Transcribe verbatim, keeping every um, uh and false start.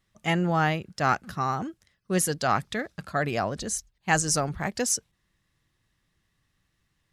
N Y dot com, who is a doctor, a cardiologist, has his own practice.